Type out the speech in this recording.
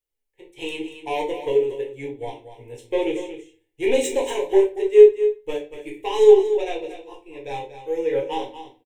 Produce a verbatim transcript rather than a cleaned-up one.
contains all the photos that you want from this photo shoot. You may still have work to do, but if you follow what I was talking about earlier on,